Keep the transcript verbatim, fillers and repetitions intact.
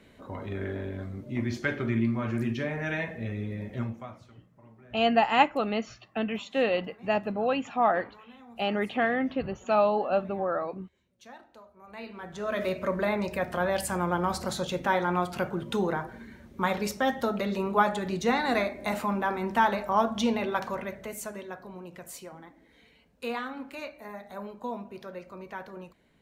Il rispetto del linguaggio di genere è un falso problema. And the Acclamist understood that the boy's heart and returned to the soul of the world. Certo, non è il maggiore dei problemi che attraversano la nostra società e la nostra cultura, ma il rispetto del linguaggio di genere è fondamentale oggi nella correttezza della comunicazione e anche eh, è un compito del Comitato Unico.